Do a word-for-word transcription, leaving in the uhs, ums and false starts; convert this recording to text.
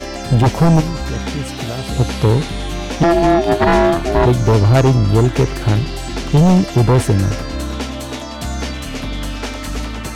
যখন practice class হতো ᱦᱮᱡ ᱵᱮᱵᱚᱦᱟᱨᱤᱧ ᱧᱮᱞ ᱠᱮᱫ ᱠᱷᱟᱱ ᱤᱧᱤᱧ ᱩᱫᱟᱹᱥᱮᱱᱟ।